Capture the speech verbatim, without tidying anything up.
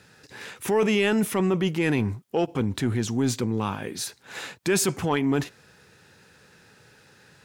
For the end from the beginning, open to his wisdom lies. Disappointment